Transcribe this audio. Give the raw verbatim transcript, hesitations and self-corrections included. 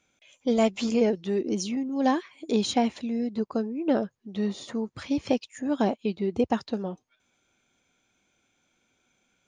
La ville de Zuyunula est chef-lieu de commune, de sous-préfecture et de département.